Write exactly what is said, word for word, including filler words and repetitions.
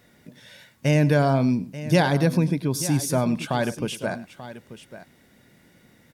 And, um, and yeah, I definitely think you'll yeah, see some try to push back. Try to push back.